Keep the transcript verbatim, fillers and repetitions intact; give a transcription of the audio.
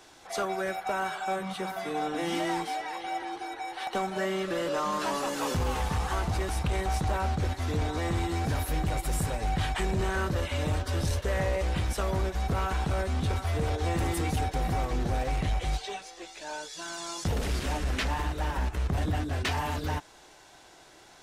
So if I hurt your feelings, don't blame it on me. I just can't stop the feelings. Nothing else to say, and now they're here to stay. So if I hurt your feelings, don't take it the wrong way. It's just because I'm la la la la la la la la.